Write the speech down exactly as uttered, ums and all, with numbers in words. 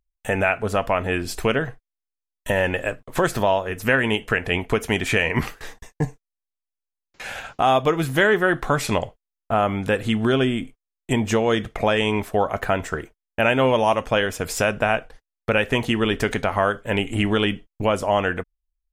and that was up on his Twitter. And uh, first of all, it's very neat printing, puts me to shame. uh, but it was very, very personal, um, that he really enjoyed playing for a country. And I know a lot of players have said that, but I think he really took it to heart, and he, he really was honored.